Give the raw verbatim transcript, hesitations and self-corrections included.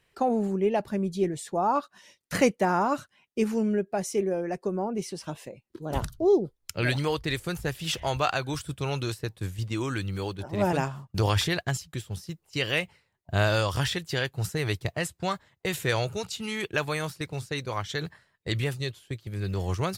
quand vous voulez, l'après-midi et le soir, très tard, et vous me passez le, la commande et ce sera fait. Voilà. Ouh. Le voilà. numéro de téléphone s'affiche en bas à gauche tout au long de cette vidéo, le numéro de téléphone voilà. de Rachel, ainsi que son site euh, rachel-conseil avec un s point f r. On continue la voyance, les conseils de Rachel, et bienvenue à tous ceux qui viennent de nous rejoindre.